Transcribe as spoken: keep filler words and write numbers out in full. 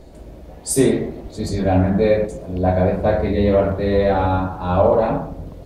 Sí, sí, sí, realmente la cabeza quería llevarte a, a ahora